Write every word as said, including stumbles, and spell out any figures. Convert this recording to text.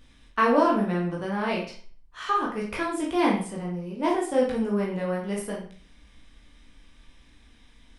I well remember the night. Hark, it comes again, said Emily. Let us open the window and listen.